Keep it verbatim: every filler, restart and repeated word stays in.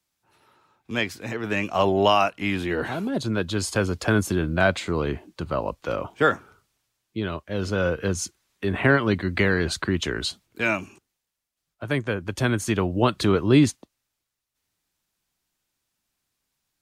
Makes everything a lot easier. I imagine that just has a tendency to naturally develop, though. Sure. You know, as a as inherently gregarious creatures. Yeah. I think that the tendency to want to at least